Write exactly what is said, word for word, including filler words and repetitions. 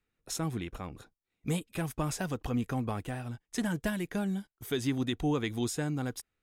sans vous les prendre. Mais quand vous pensez à votre premier compte bancaire, tu sais, dans le temps à l'école, là, vous faisiez vos dépôts avec vos scènes dans la petite...